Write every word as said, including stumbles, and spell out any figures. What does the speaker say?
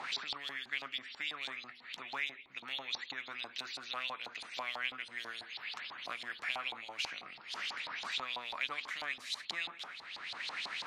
This is where you're going to be feeling the weight the most, given that this is out at the far end of your of your paddle motion. So I don't try and skimp